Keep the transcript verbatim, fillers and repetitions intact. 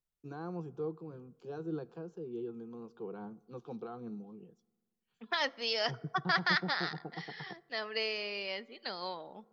Cenábamos y todo con el gas de la casa y ellos mismos nos cobraban, nos compraban el mall y así. Así va. No, hombre, así no.